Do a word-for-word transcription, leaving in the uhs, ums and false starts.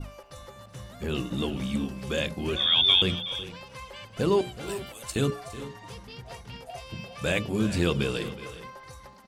Hello, you backward. Like, hello, hill, backwoods hillbilly.